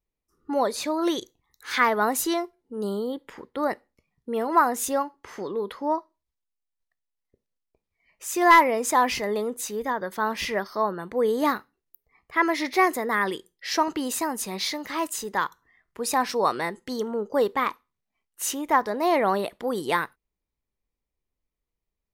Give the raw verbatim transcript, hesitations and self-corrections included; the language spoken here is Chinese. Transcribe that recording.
莫丘利、海王星尼普顿、冥王星普鲁托。希腊人向神灵祈祷的方式和我们不一样，他们是站在那里，双臂向前伸开祈祷，不像是我们闭目跪拜。祈祷的内容也不一样。